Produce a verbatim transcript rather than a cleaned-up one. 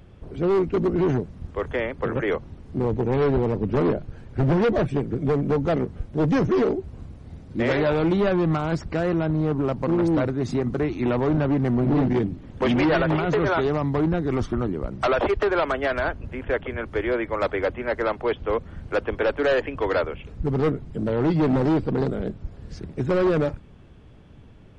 ¿Sabe usted por qué es eso? ¿Por qué? ¿Por el frío? No, por no llevar la contraria. ¿Por qué pasa, don, don Carlos? Porque tiene frío. En Valladolid además cae la niebla por uh. las tardes siempre y la boina viene muy, muy bien. bien. Pues y mira, a las más los la... que llevan boina que los que no llevan. A las siete de la mañana, dice aquí en el periódico, en la pegatina que le han puesto, la temperatura es de cinco grados. No, perdón, en Valladolid y en Madrid esta mañana, ¿eh? Sí. Esta mañana